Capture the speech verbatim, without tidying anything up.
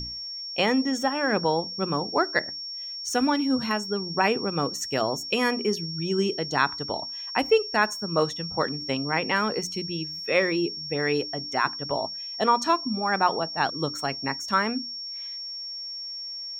and desirable remote worker. Someone who has the right remote skills and is really adaptable. I think that's the most important thing right now, is to be very, very adaptable. And I'll talk more about what that looks like next time.